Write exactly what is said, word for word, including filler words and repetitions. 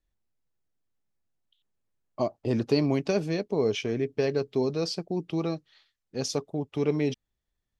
Ó, ele tem muito a ver, poxa. Ele pega toda essa cultura, essa cultura